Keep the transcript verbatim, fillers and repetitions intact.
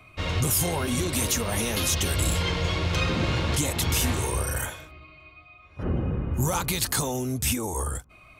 Before you get your hands dirty, get pure. Rocket Cone Pure.